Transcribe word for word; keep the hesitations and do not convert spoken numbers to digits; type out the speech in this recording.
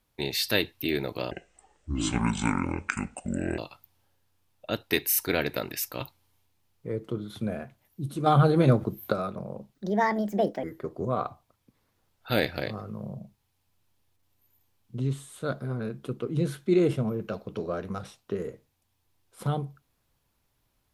にしたいっていうのがそれぞれの曲はあって作られたんですか？えっとですね、一番初めに送ったあのリバーミーツベイという曲は、はいはい。あの実際えーちょっとインスピレーションを得たことがありまして、サン